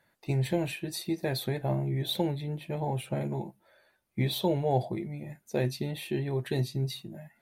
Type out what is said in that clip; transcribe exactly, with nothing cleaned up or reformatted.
鼎盛时期在隋唐于宋金之后衰落，于宋末毁灭，在金世又振兴起来。